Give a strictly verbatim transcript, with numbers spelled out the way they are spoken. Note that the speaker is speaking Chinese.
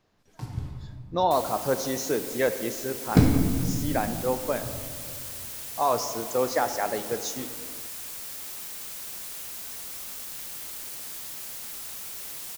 诺尔卡特区是吉尔吉斯坦西南州份奥什州下辖的一个区。